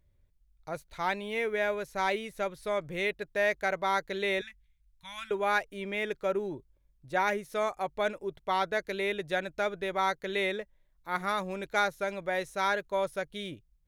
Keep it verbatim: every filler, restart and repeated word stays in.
स्थानीय व्यवसायीसभसँ भेट तय करबाक लेल कॉल वा ईमेल करू जाहिसँ अपन उत्पादक लेल जनतब देबाक लेल अहाँ हुनका सङ्ग बैसार कऽ सकी।